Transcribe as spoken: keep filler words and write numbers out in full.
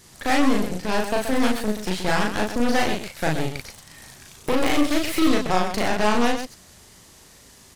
Klein Lindenthal vor fünfundfünfzig Jahren als Mosaik verlegt. Unendlich viele brauchte er damals,